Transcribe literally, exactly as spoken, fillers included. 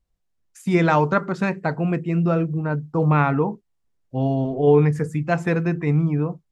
si la otra persona está cometiendo algún acto malo o, o necesita ser detenido,